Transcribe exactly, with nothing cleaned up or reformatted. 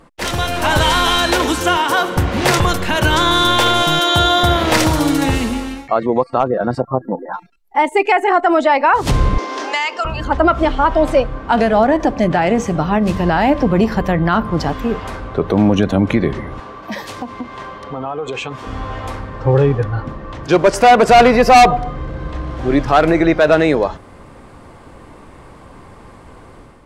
आज वो वक्त आ गया ना, सब खत्म हो गया। ऐसे कैसे खत्म हो जाएगा? मैं करूंगी खत्म अपने हाथों से। अगर औरत अपने दायरे से बाहर निकल आए तो बड़ी खतरनाक हो जाती है। तो तुम मुझे धमकी दे रही हो? मना लो जश्न, थोड़ा ही देना। जो बचता है बचा लीजिए साहब, बुरी हारने के लिए पैदा नहीं हुआ।